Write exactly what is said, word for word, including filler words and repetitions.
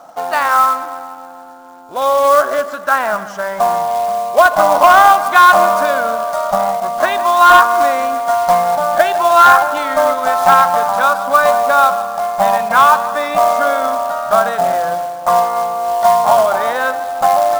Down, Lord, it's a damn shame what the world's gotten to for people like me, people like you. Wish I could just wake up and it not be true, but it is. Oh, it is.